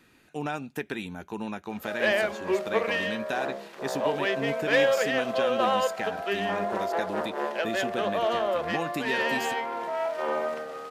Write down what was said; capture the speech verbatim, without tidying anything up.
Un'anteprima con una conferenza sullo spreco alimentare e su come nutrirsi mangiando gli scarti non ancora scaduti dei supermercati. Molti gli artisti